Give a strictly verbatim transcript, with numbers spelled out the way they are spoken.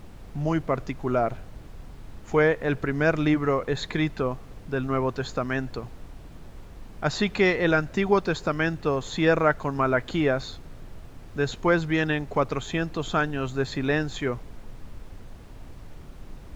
muy particular. Fue el primer libro escrito del Nuevo Testamento. Así que el Antiguo Testamento cierra con Malaquías, después vienen cuatrocientos años de silencio,